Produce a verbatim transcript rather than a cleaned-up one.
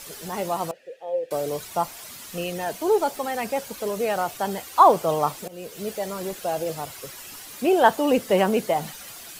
näin vahvasti autoilusta, niin tulivatko meidän keskusteluvieraat tänne autolla? Eli miten on Jukka ja Vilhartti? Millä tulitte ja miten?